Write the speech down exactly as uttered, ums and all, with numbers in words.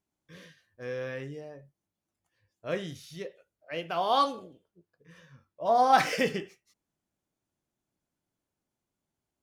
เออไอ้เหี้ยเฮ้ยเชี่ยไอ้น้องโอ้ย